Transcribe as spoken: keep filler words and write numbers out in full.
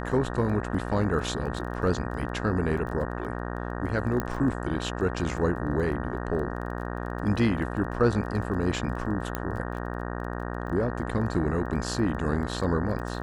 The coast on which we find ourselves at present may terminate abruptly. We have no proof that it stretches right away to the pole. Indeed, if your present information proves correct, we ought to come to an open sea during the summer months.